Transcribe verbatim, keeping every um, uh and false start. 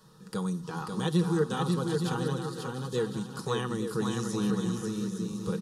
going down. Imagine if we were down as much as China, China, they'd be clamoring for easy, but